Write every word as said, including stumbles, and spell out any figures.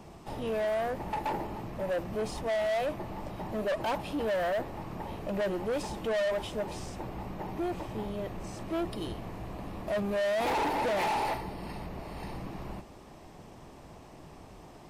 here, and go this way, and go up here, and go to this door, which looks spiffy and spooky. And then, go.